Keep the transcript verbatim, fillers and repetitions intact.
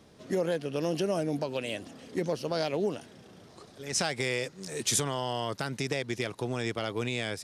Io il reddito non ce l'ho e non pago niente, io posso pagare una. Lei sa che ci sono tanti debiti al comune di Paragonia